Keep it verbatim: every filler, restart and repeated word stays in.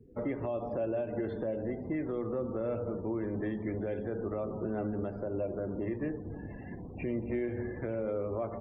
Bir hadisələr göstərdi ki, doğrudan da bu indi gündəlikdə duran önemli məsələlərdən biridir. Çünki e,